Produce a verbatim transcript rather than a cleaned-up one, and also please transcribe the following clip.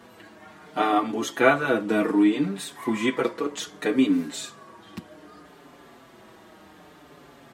A emboscada de roïns, fugir per tots camins.